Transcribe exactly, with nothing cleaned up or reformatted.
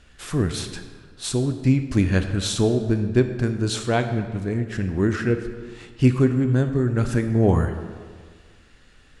First, so deeply had his soul been dipped in this fragment of ancient worship, he could remember nothing more.